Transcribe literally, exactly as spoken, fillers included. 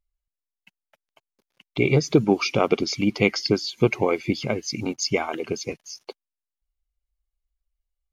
Der erste Buchstabe des Liedtextes wird häufig als Initiale gesetzt.